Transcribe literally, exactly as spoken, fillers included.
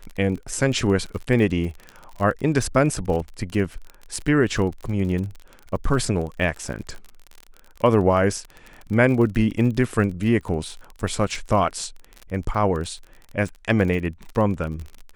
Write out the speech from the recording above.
and sensuous affinity are indispensable to give spiritual communion a personal accent. Otherwise, men would be indifferent vehicles for such thoughts and powers as emanated from them.